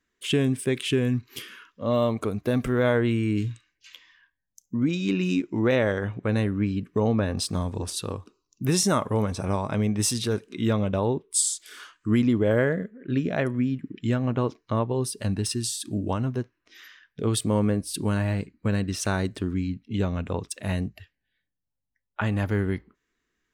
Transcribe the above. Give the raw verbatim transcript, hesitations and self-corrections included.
fiction, um, contemporary. Really rare when I read romance novels. So this is not romance at all. I mean, this is just young adults. Really rarely I read young adult novels, and this is one of the those moments when I when I decide to read young adults, and I never re-